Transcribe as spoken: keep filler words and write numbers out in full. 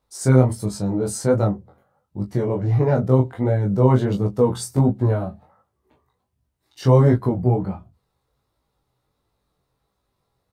sedamsto sedamdeset sedam utjelovljenja dok ne dođeš do tog stupnja čovjeko Boga.